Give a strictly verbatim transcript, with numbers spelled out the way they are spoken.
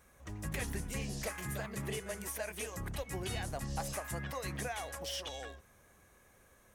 Каждый день, как экзамен, время не сорвет. Кто был рядом, остался, кто играл, ушел.